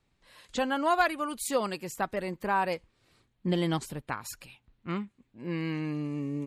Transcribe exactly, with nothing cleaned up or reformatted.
C'è una nuova rivoluzione che sta per entrare nelle nostre tasche. Mm? Mm,